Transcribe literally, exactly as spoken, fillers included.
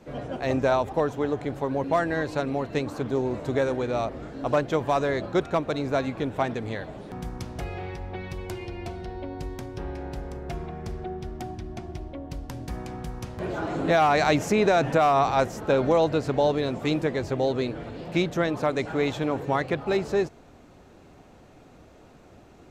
And uh, of course, we're looking for more partners and more things to do together with a, a bunch of other good companies that you can find them here. Yeah, I, I see that uh, as the world is evolving and fintech is evolving, key trends are the creation of marketplaces.